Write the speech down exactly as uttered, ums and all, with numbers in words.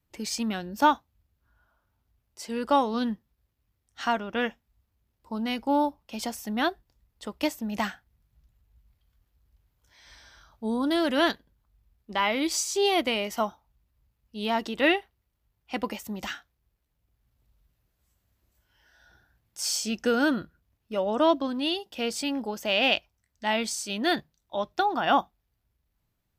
드시면서 즐거운 하루를 보내고 계셨으면 좋겠습니다. 오늘은 날씨에 대해서 이야기를 해보겠습니다. 지금 여러분이 계신 곳의 날씨는 어떤가요?